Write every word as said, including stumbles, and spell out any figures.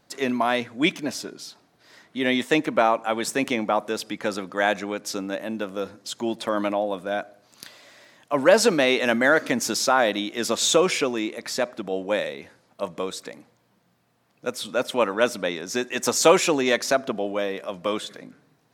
in my weaknesses. You know, you think about, I was thinking about this because of graduates and the end of the school term and all of that. A resume in American society is a socially acceptable way of boasting. That's, that's what a resume is. It, it's a socially acceptable way of boasting.